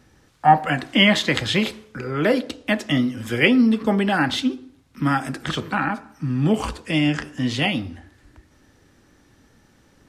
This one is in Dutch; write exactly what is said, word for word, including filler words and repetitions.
Op het eerste gezicht leek het een vreemde combinatie, maar het resultaat mocht er zijn.